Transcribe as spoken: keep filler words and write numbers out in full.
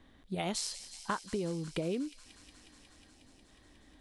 Yes, at the old game.